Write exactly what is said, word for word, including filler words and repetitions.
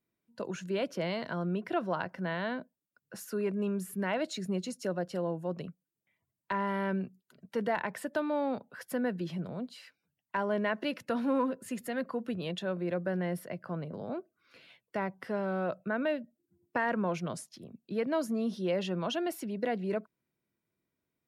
To už viete, ale mikrovlákna sú jedným z najväčších znečisťovateľov vody. A teda ak sa tomu chceme vyhnúť, ale napriek tomu si chceme kúpiť niečo vyrobené z ECONYLu, tak uh, máme pár možností. Jednou z nich je, že môžeme si vybrať výrobky